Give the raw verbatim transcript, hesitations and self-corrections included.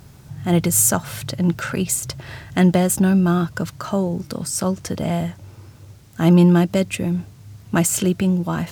and it is soft and creased and bears no mark of cold or salted air. I am in my bedroom, my sleeping wife